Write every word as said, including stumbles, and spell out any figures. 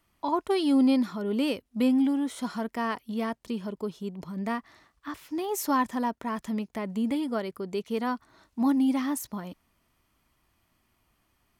Auto युनियनहरूले Bengaluru सहरका यात्रीहरूको हितभन्दा आफ्नै स्वार्थलाई प्राथमिकता दिँदै गरेको देखेर म निराश भएँ।